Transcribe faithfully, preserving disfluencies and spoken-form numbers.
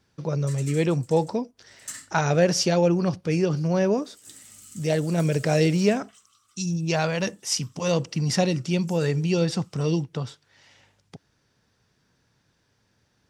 cuando me libere un poco, a ver si hago algunos pedidos nuevos de alguna mercadería y a ver si puedo optimizar el tiempo de envío de esos productos.